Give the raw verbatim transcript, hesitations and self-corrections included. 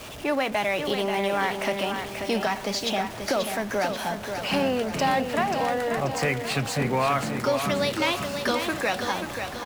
You're way better at eating than you are at cooking. You got this, champ. Go for Grubhub. Hey, Dad, could I order? I'll take chips and guac. Go for late night? Go for Grubhub.